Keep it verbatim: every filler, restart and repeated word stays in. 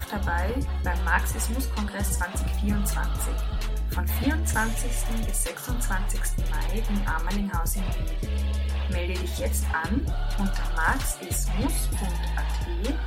dabei beim Marxismus-Kongress zwanzig vierundzwanzig von vierundzwanzigsten bis sechsundzwanzigsten Mai im Amerlinghaus in Wien. Melde dich jetzt an unter marxismus punkt at